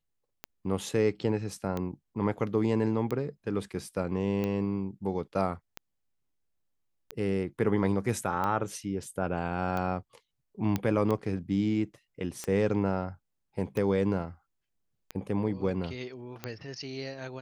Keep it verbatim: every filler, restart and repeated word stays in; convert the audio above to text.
No sé quiénes están, no me acuerdo bien el nombre de los que están en Bogotá, eh, pero me imagino que está Arsi, estará un pelado que es Beat, el Serna, gente buena, gente muy Ok, buena. uff, ese sí